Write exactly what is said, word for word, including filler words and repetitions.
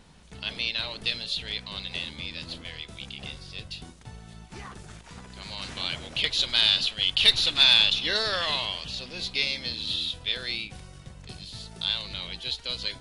I mean, I will demonstrate on an enemy that's very weak against it. Come on, Bible. Kick some ass, Ray. Kick some ass. Yeah! So this game is very... Is, I don't know. It just does a